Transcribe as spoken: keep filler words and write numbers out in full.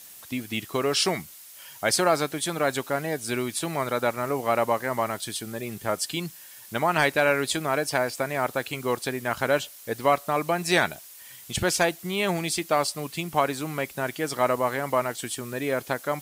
Ակտիվ դիրքորոշում։ Այսօր Ազատություն ռադիոկայանի հետ զրույցում անդրադառնալով Ղարաբաղյան բանակցությունների ընթացքին նման հայտարարություն արեց Հայաստանի արտաքին գործերի նախարար Էդվարդ Նալբանդյանը։ Ինչպես հայտնի է, հունիսի տասնութին Փարիզում մեկնարկեց Ղարաբաղյան բանակցությունների հերթական